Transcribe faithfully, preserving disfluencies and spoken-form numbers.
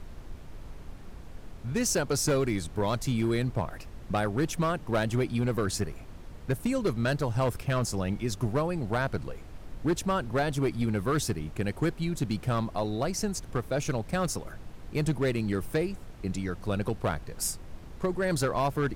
This episode is brought to you in part by Richmont Graduate University. The field of mental health counseling is growing rapidly. Richmont Graduate University can equip you to become a licensed professional counselor, integrating your faith into your clinical practice. Programs are offered